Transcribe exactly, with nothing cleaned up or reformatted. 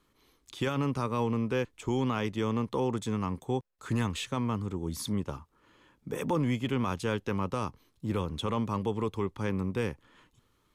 기한은 다가오는데 좋은 아이디어는 떠오르지는 않고 그냥 시간만 흐르고 있습니다. 매번 위기를 맞이할 때마다 이런저런 방법으로 돌파했는데